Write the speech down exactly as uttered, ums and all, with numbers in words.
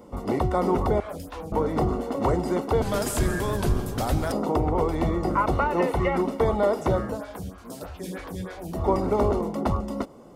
Kondo